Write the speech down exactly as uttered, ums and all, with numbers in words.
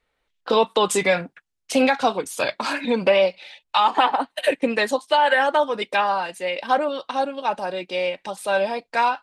그것도 지금 생각하고 있어요. 근데, 아, 근데 석사를 하다 보니까 이제 하루, 하루가 다르게 박사를 할까?